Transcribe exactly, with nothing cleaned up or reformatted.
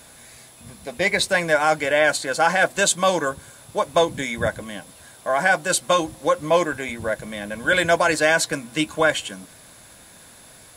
The biggest thing that I'll get asked is, I have this motor, what boat do you recommend? Or I have this boat, what motor do you recommend? And really nobody's asking the question.